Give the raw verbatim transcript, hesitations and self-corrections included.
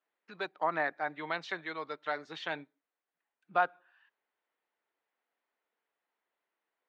a little bit on it, and you mentioned, you know, the transition, but